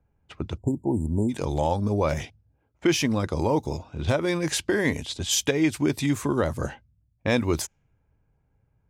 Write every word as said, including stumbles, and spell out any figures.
It's with the people you meet along the way. Fishing like a local is having an experience that stays with you forever. And with